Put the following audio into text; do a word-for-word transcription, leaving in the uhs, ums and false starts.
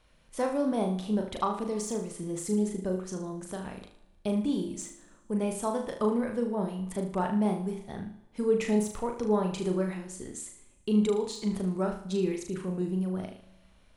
Several men came up to offer their services as soon as the boat was alongside, and these, when they saw that the owner of the wines had brought men with them, who would transport the wine to the warehouses, indulged in some rough jeers before moving away.